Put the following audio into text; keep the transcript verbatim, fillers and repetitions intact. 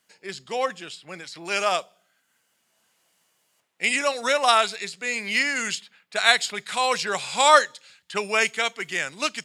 is gorgeous when it's lit up. And you don't realize it's being used to actually cause your heart to wake up again. Look at